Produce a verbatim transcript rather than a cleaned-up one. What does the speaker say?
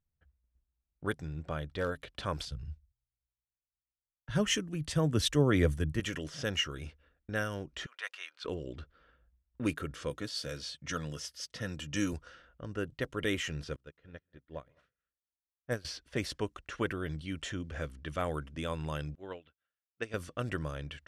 Written by Derek Thompson. How should we tell the story of the digital century, now two decades old? We could focus, as journalists tend to do, on the depredations of the connected life. As Facebook, Twitter, and YouTube have devoured the online world, they have undermined